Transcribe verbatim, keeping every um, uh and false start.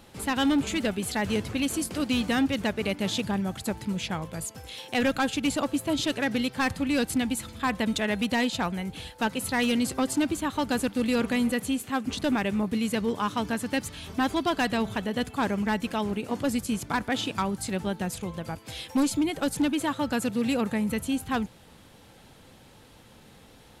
საღამო მშვიდობის რადიო თბილისის სტუდიიდან პირდაპირ ეთერში განმოგრძობთ მუშაობას. ევროკავშირის ოფისთან შეკრებილი ქართული ოცნების მხარდამჭერები დაიშალნენ. ვაკის რაიონის ოცნების ახალგაზრდული ორგანიზაციის თავმჯდომარემ მობილიზებულ ახალგაზრდებს მადლობა გადაუხადა და თქვა, რომ რადიკალური ოპოზიციის პარპაში აუცილებლად დასრულდება. მოისმინეთ ოცნების ახალგაზრდული ორგანიზაციის თავმჯდომარე